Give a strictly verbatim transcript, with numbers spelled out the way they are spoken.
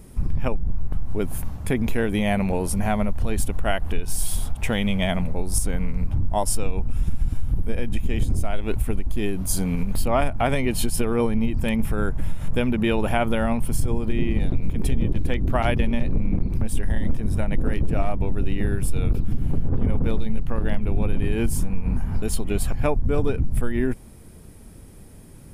help with taking care of the animals and having a place to practice training animals, and also the education side of it for the kids. And so I, I think it's just a really neat thing for them to be able to have their own facility and continue to take pride in it. And Mister Harrington's done a great job over the years of, you know, building the program to what it is, and this will just help build it for years.